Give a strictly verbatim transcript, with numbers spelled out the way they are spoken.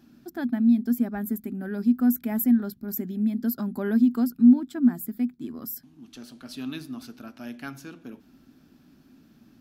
los tratamientos y avances tecnológicos que hacen los procedimientos oncológicos mucho más efectivos. En muchas ocasiones no se trata de cáncer, pero